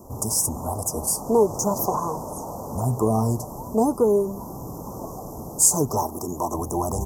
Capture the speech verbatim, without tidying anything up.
Distant relatives. No dreadful house. No bride. No groom. So glad we didn't bother with the wedding.